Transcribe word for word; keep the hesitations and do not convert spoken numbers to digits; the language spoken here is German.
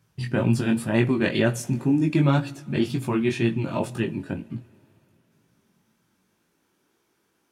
Ich bei unseren Freiburger Ärzten kundig gemacht, welche Folgeschäden auftreten könnten.